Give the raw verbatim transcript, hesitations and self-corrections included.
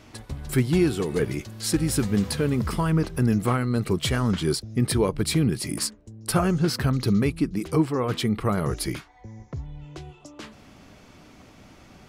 For years already, cities have been turning climate and environmental challenges into opportunities. Time has come to make it the overarching priority.